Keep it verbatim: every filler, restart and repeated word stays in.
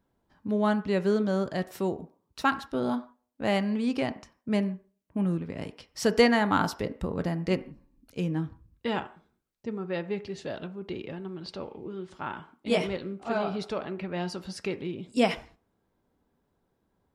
Moren bliver ved med at få tvangsbøder hver anden weekend, men hun udleverer ikke. Så den er jeg meget spændt på, hvordan den ender. Ja, det må være virkelig svært at vurdere, når man står udefra ja, imellem, fordi og historien kan være så forskellige. Ja.